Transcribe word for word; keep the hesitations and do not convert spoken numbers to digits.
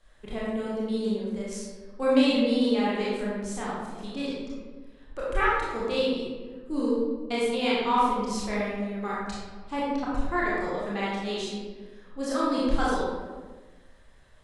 would have known the meaning of this, or made a meaning out of it for himself if he didn't. But practical Davy, who, as Anne often despairingly remarked, hadn't a particle of imagination, was only puzzled.